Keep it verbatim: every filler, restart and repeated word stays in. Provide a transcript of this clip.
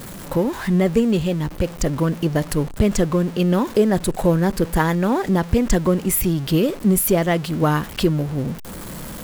ko na thini hena pentagon ithatu. Pentagon ino ina tukona tutano na pentagon ici ingi ni cia rangi wa kimuhu.